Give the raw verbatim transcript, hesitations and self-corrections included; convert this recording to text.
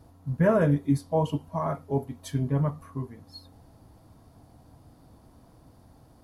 Belen is also part of the Tundama Province.